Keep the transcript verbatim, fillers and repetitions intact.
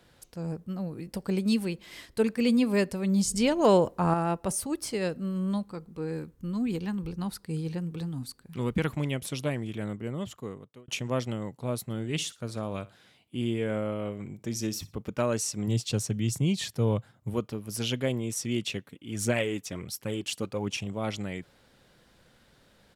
Ну, только ленивый, только ленивый этого не сделал, а по сути, ну, как бы, ну, Елена Блиновская и Елена Блиновская. Ну, во-первых, мы не обсуждаем Елену Блиновскую. Вот ты очень важную, классную вещь сказала, и э, ты здесь попыталась мне сейчас объяснить, что вот в зажигании свечек и за этим стоит что-то очень важное.